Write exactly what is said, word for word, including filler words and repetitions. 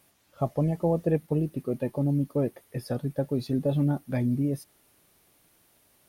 Japoniako botere politiko eta ekonomikoek ezarritako isiltasuna gaindiezinak izan dira.